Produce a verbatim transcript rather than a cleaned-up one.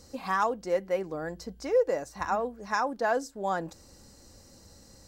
How did they learn to do this? How, how does one